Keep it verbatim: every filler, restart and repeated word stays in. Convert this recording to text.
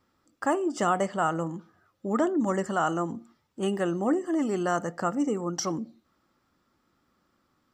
கை ஜாடைகளாலும் உடல் மொழிகளாலும் எங்கள் மொழிகளில் இல்லாத கவிதை ஒன்றும்